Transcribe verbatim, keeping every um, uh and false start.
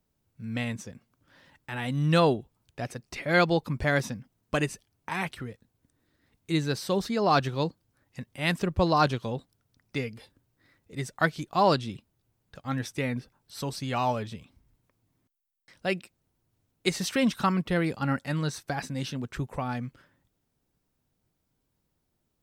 Manson. And I know that's a terrible comparison, but it's accurate. It is a sociological and anthropological dig. It is archaeology to understand sociology. Like, it's a strange commentary on our endless fascination with true crime.